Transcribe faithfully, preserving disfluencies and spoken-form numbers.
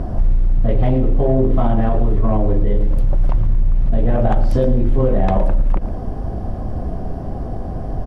They came to pull to find out what was wrong with it. They got about seventy foot out.